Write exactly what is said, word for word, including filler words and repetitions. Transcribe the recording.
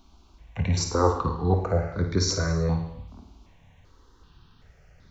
Приставка ОККО. Описание.